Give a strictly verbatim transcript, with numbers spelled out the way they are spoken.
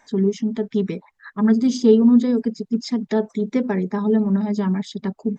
সলিউশনটা দিবে, আমরা যদি সেই অনুযায়ী ওকে চিকিৎসাটা দিতে পারি তাহলে মনে হয় যে আমার সেটা খুব